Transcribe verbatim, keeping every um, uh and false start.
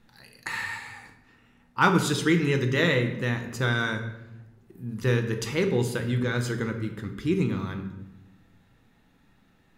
I was just reading the other day that uh, the the tables that you guys are going to be competing on,